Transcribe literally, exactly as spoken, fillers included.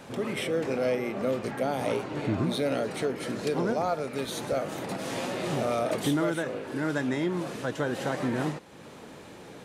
Pretty sure that I know the guy mm-hmm. who's in our church who did okay. a lot of this stuff. Uh, Do you remember that? Remember that name? If I try to track him down.